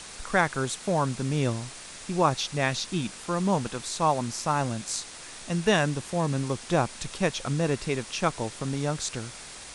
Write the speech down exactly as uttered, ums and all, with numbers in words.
Crackers formed the meal. He watched Nash eat for a moment of solemn silence, and then the foreman looked up to catch a meditative chuckle from the youngster.